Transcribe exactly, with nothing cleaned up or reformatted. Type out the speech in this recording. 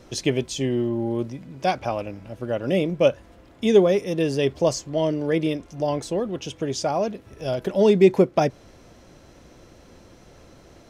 just give it to the, that paladin. I forgot her name, but either way, it is a plus one radiant longsword, which is pretty solid. Uh, it can only be equipped by